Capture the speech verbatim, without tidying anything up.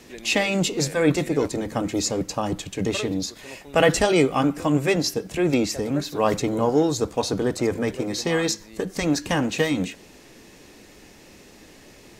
Change is very difficult in a country so tied to traditions, but I tell you, I'm convinced that through these things, writing novels, the possibility of making a series, that things can change.